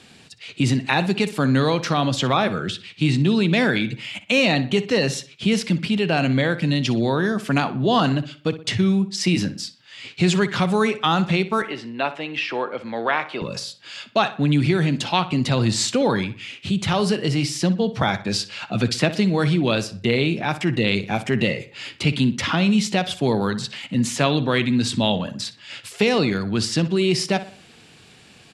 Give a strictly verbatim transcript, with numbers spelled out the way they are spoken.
He's an advocate for neurotrauma survivors. He's newly married. And get this, he has competed on American Ninja Warrior for not one, but two seasons. His recovery on paper is nothing short of miraculous. But when you hear him talk and tell his story, he tells it as a simple practice of accepting where he was day after day after day, taking tiny steps forwards and celebrating the small wins. Failure was simply a step